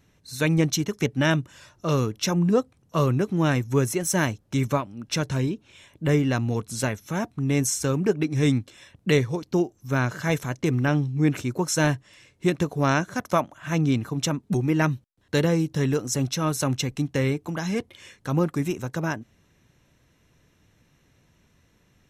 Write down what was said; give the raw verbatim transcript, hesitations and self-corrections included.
Doanh nhân tri thức Việt Nam ở trong nước, ở nước ngoài vừa diễn giải kỳ vọng cho thấy đây là một giải pháp nên sớm được định hình để hội tụ và khai phá tiềm năng nguyên khí quốc gia, hiện thực hóa khát vọng hai không bốn lăm. Tới đây, thời lượng dành cho dòng chảy kinh tế cũng đã hết. Cảm ơn quý vị và các bạn